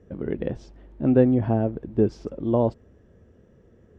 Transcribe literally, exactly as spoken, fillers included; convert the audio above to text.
whatever it is. And then you have this last